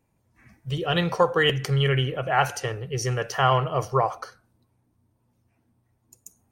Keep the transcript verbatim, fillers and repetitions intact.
The unincorporated community of Afton is in the town of Rock.